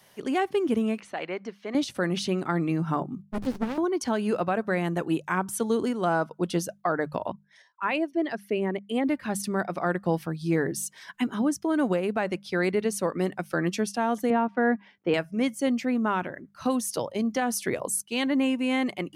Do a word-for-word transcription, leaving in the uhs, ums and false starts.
Lately, I've been getting excited to finish furnishing our new home, which is why I want to tell you about a brand that we absolutely love, which is Article. I have been a fan and a customer of Article for years. I'm always blown away by the curated assortment of furniture styles they offer. They have mid-century modern, coastal, industrial, Scandinavian, and